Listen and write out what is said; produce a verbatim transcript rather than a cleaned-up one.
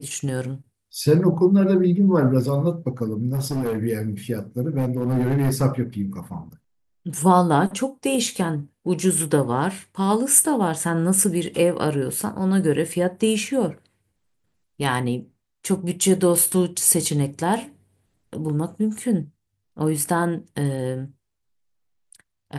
düşünüyorum. Senin o konularda bilgin var. Biraz anlat bakalım. Nasıl Airbnb fiyatları? Ben de ona göre bir hesap yapayım kafamda. Valla çok değişken. Ucuzu da var, pahalısı da var. Sen nasıl bir ev arıyorsan ona göre fiyat değişiyor. Yani çok bütçe dostu seçenekler bulmak mümkün. O yüzden e,